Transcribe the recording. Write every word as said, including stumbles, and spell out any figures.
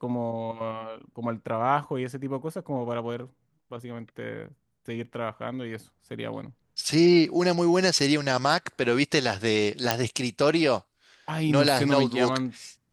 como, como el trabajo y ese tipo de cosas, como para poder básicamente seguir trabajando y eso sería bueno. Sí, una muy buena sería una Mac, pero viste las de las de escritorio, Ay, no no sé, las no me notebook. llaman.